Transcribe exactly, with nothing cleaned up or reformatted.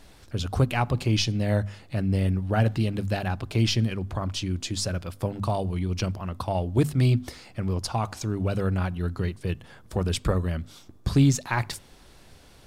There's a quick application there, and then right at the end of that application, it'll prompt you to set up a phone call where you'll jump on a call with me, and we'll talk through whether or not you're a great fit for this program. Please act